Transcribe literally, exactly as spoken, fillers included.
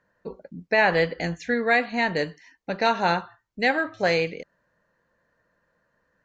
batted and threw right-handed, McGaha never played